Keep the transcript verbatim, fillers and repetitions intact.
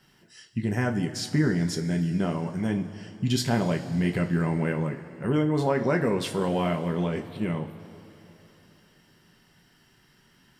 You can have the experience and then you know, and then you just kind of like make up your own way of like, everything was like Legos for a while, or like, you know,